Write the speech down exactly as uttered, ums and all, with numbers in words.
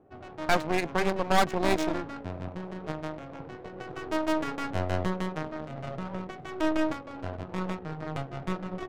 as we bring in the modulation.